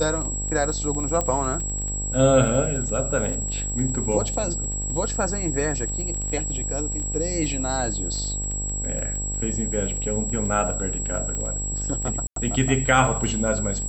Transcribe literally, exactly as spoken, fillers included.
fizeram, criaram esse jogo no Japão, né? Aham, uhum, exatamente. Muito bom. Vou te, faz... Vou te fazer uma inveja. Aqui perto de casa tem três ginásios. É, fez inveja, porque eu não tenho nada perto de casa agora. Tem que ir de carro pro ginásio mais